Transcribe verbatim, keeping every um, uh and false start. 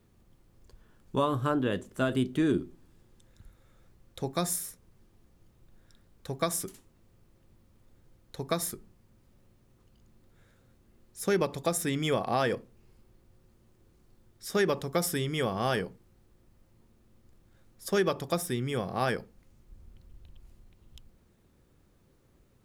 one hundred thirty-two 溶かす溶かす溶かす。そういえば溶かす意味はああよ。そういえば溶かす意味はああよ。そういえば溶かす意味はああよ。